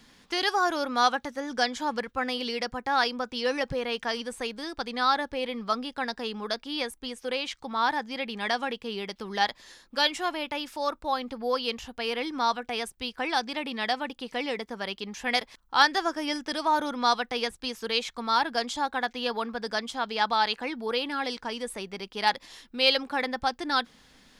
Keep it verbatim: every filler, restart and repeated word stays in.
திருவாரூர் மாவட்டத்தில் கஞ்சா விற்பனையில் ஈடுபட்ட ஐம்பத்தி ஏழு பேரை கைது செய்து பதினாறு பேரின் வங்கிக் கணக்கை முடக்கி எஸ்பி சுரேஷ்குமார் அதிரடி நடவடிக்கை எடுத்துள்ளார். கஞ்சா வேட்டை போர் பாயிண்ட் ஓ என்ற பெயரில் மாவட்ட எஸ்பிக்கள் அதிரடி நடவடிக்கைகள் எடுத்து வருகின்றனர். அந்த வகையில் திருவாரூர் மாவட்ட எஸ்பி சுரேஷ்குமார் கஞ்சா கடத்திய ஒன்பது கஞ்சா வியாபாரிகள் ஒரே நாளில் கைது செய்திருக்கிறார். மேலும் கடந்த பத்து நாட்கள்